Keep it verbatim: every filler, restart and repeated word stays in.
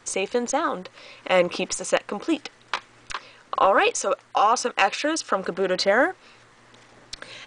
safe and sound and keeps the set complete. Alright, so awesome extras from Kabuto Terror.